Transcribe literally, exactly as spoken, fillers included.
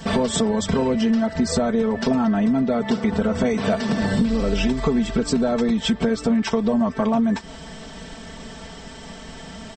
Kosovo o sprovođenju Ahtisarijevog plana i mandatu Petera Fejta. Milorad Živković, predsjedavajući predstavničkog doma parlamenta.